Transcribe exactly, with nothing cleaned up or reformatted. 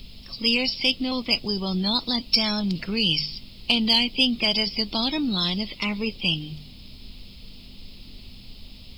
clear signal that we will not let down Greece, and I think that is the bottom line of everything.